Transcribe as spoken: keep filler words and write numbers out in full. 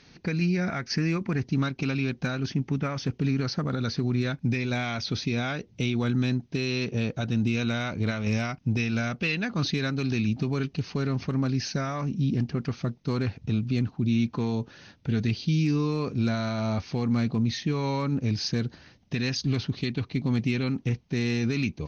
Fiscalía accedió por estimar que la libertad de los imputados es peligrosa para la seguridad de la sociedad e igualmente eh, atendida la gravedad de la pena, considerando el delito por el que fueron formalizados y, entre otros factores, el bien jurídico protegido, la forma de comisión, el ser tres los sujetos que cometieron este delito.